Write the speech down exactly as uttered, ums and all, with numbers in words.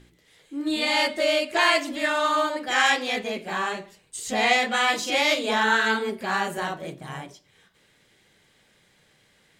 Nie tykać Wionka, nie tykać, trzeba się Janka zapytać.